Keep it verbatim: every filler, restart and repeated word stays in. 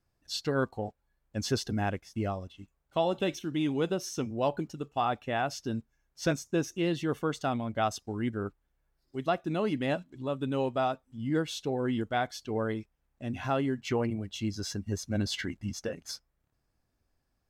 historical and systematic theology. Colin, thanks for being with us and welcome to the podcast. And since this is your first time on Gospel Reader, we'd like to know you, man. We'd love to know about your story, your backstory, and how you're joining with Jesus in his ministry these days.